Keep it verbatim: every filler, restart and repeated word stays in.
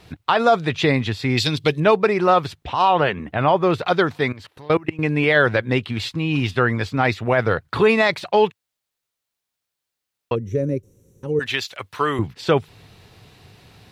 I love the change of seasons, but nobody loves pollen and all those other things floating in the air that make you sneeze during this nice weather. Kleenex Ultra Allergic allergist approved. So